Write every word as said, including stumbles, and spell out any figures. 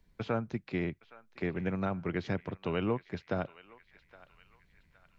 restaurante que, que venden una hamburguesa de Portobelo que está